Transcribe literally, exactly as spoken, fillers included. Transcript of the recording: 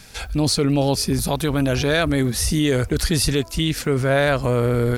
non seulement ces ordures ménagères, mais aussi euh, le tri sélectif, le verre, euh,